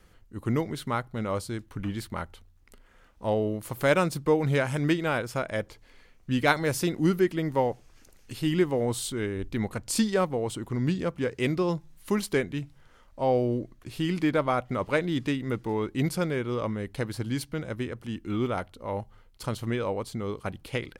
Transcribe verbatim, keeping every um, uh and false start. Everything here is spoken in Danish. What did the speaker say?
økonomisk magt, men også politisk magt. Og forfatteren til bogen her, han mener altså, at vi er i gang med at se en udvikling, hvor hele vores øh, demokratier, vores økonomier bliver ændret fuldstændig, og hele det, der var den oprindelige idé med både internettet og med kapitalismen, er ved at blive ødelagt og transformeret over til noget radikalt